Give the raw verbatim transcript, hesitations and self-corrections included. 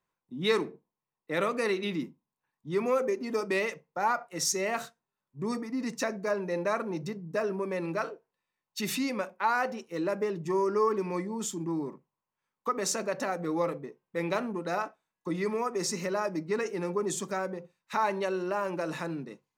yeru e rogere ɗiɗi yimoɓe ɗiɗo ɓe Pape e Cheikh duuɓi ɗiɗi caggal nde darni diddal mumen ngal cifima aadi e label jololi mo Youssou Ndour ko ɓe sagataɓe worɓe ɓe ganduɗa ko yimoɓe sehelaɓe gila ina goni sukaɓe ha nyallagal hande